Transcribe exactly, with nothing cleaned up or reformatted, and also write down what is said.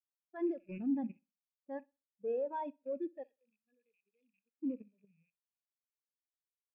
തന്റെ ഗുണം തന്നെ. സർ, ദയവായി പൊതുസ്ഥലത്ത് നിങ്ങളുടെ വിരൽ മൂക്കിലിടുന്നത്